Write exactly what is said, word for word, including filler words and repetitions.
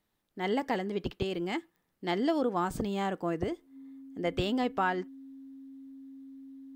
நல்லா கலந்து விட்டுக்கிட்டே இருங்க. நல்ல ஒரு வாசனையாக இருக்கும் இது. இந்த தேங்காய் பால்